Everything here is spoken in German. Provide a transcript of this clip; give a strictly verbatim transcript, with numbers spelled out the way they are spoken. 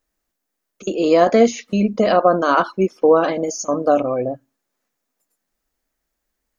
Die Erde spielte aber nach wie vor eine Sonderrolle.